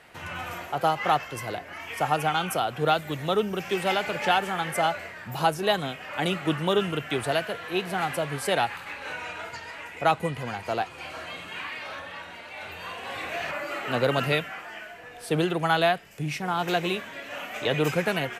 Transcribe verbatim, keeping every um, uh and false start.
आता प्राप्त झालाय। सहा जणांचा धुरात गुदमरून मृत्यू झाला तर चार जणांचा भाजल्यानं आणि गुदमरून मृत्यू झाला तर एक जणाचा भिसेरा राखून ठेवण्यात आलाय। नगरमध्ये सिव्हिल रुग्णालयात भीषण आग लागली। या दुर्घटनेत